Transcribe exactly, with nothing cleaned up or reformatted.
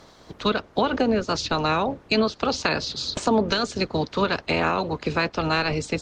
Cultura organizacional e nos processos. Essa mudança de cultura é algo que vai tornar a Receita